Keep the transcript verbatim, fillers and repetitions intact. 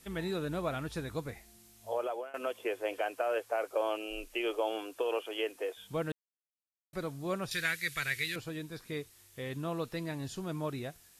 Bienvenido de nuevo a la noche de COPE. Hola, buenas noches. Encantado de estar contigo y con todos los oyentes. Bueno, pero bueno será que para aquellos oyentes que eh, no lo tengan en su memoria,